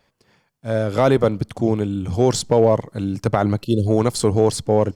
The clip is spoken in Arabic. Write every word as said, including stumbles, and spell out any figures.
آه غالبا بتكون الهورس باور تبع الماكينة هو نفسه الهورس باور